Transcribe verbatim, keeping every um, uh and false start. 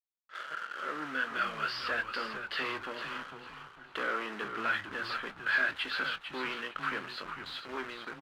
I remember I was sat on the table, there in the blackness with patches of green and crimson, swimming with